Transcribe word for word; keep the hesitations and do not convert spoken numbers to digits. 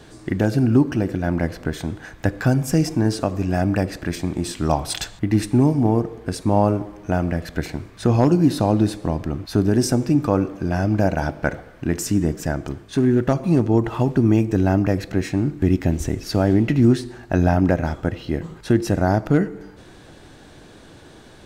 It doesn't look like a lambda expression. The conciseness of the lambda expression is lost. It is no more a small lambda expression. So how do we solve this problem? So there is something called lambda wrapper. Let's see the example. So we were talking about how to make the lambda expression very concise. So I've introduced a lambda wrapper here. So it's a wrapper